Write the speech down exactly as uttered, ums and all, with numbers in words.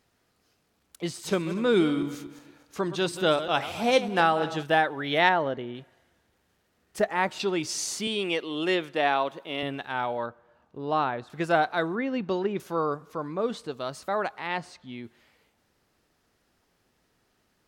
is to move from just a, a head knowledge of that reality to actually seeing it lived out in our lives. Because I, I really believe for, for most of us, if I were to ask you,